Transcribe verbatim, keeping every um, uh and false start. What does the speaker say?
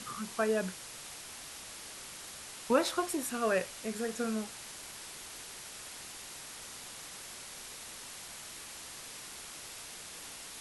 Incroyable. Ouais, je crois que c'est ça, ouais, exactement.